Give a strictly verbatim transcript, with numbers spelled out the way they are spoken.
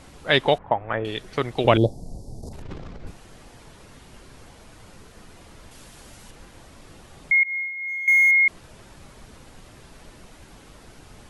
ไอ้ก๊กของไอ้ซุนกวนเลย